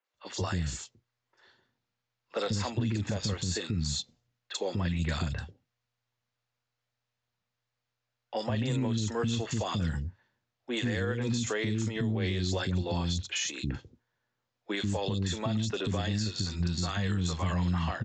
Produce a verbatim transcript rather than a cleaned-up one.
of life. Let us humbly confess our sins to Almighty God. Almighty and most merciful Father, we have erred and strayed from your ways like lost sheep. We have followed too much the devices and desires of our own heart.